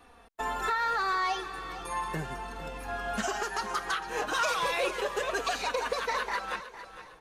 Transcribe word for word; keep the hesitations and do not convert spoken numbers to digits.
Hi. Hi.